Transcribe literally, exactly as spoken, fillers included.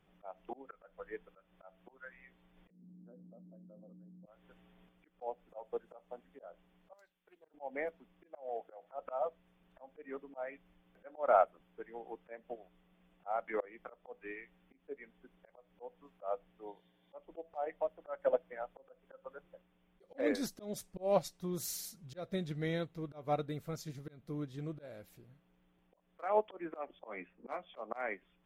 assinatura, da colheita da assinatura e já está saindo agora da infância que possa dar autorização de viagem. Então, esse primeiro momento, se não houver um cadastro, é um período mais demorado, seria o tempo hábil aí para poder inserir no sistema todos os dados, do, tanto do pai quanto daquela criança ou daquele adolescente. Onde é, estão os postos de atendimento da Vara da Infância e Juventude no D F? Para autorizações nacionais,